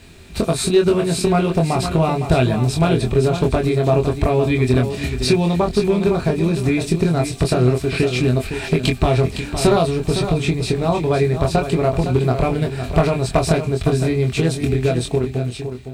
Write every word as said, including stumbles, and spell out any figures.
Следование самолета Москва-Анталия. На самолете произошло падение оборотов правого двигателя. Всего на борту Боинга находилось двести тринадцать пассажиров и шесть членов экипажа. Сразу же после получения сигнала об аварийной посадке в аэропорт были направлены пожарно-спасательные подразделения МЧС и бригады скорой помощи.